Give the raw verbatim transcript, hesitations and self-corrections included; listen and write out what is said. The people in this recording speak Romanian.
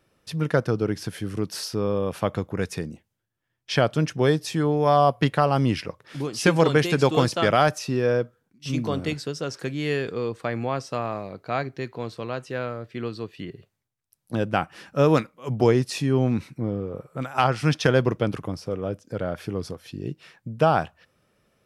Posibil ca Teodoric să fi vrut să facă curățenie. Și atunci Boețiu a picat la mijloc. Bun, se vorbește de o conspirație. Ăsta, și în contextul ăsta scrie uh, faimoasa carte Consolația filozofiei. Da. Bun, Boețiu a ajuns celebru pentru consolarea filozofiei, dar